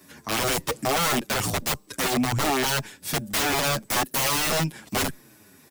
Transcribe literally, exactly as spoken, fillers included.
على تكميل الخطط المهمة في الدولة من آن